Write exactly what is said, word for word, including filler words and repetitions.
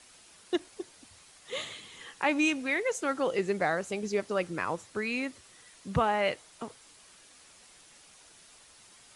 I mean, wearing a snorkel is embarrassing because you have to like mouth breathe, but oh.